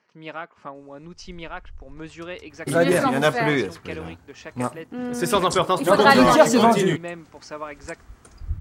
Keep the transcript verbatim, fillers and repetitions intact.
miracle, enfin ou un outil miracle pour mesurer exactement la consommation calorique de chaque athlète. C'est sans importance. Il faudra le dire, c'est vendu. Même pour savoir exactement.